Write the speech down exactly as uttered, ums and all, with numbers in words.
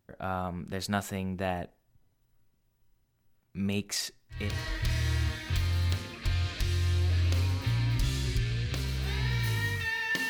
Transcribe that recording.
Um, there's nothing that makes it...